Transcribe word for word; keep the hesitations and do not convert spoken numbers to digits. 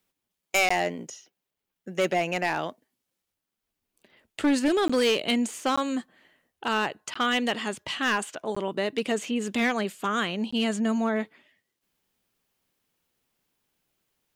and they bang it out. Presumably in some uh, time that has passed a little bit, because he's apparently fine. He has no more...